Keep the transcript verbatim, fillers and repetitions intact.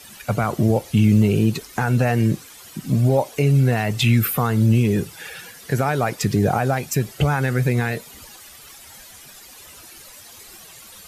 about what you need, and then what in there do you find new? Because I like to do that. I like to plan everything I